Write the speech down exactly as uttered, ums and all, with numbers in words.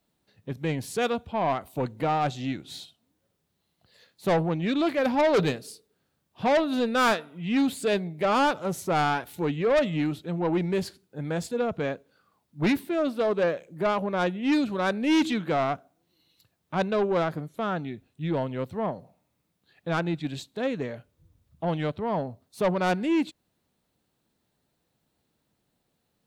It's being set apart for God's use. So when you look at holiness, holiness is not you setting God aside for your use, and where we miss and messed it up at. We feel as though that, God, when I use, when I need you, God, I know where I can find you. You on your throne. And I need you to stay there on your throne. So when I need you,